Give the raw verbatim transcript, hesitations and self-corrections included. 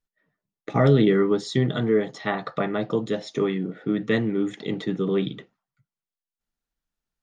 Parlier was soon under attack by Michael Desjoyeaux who then moved into the lead.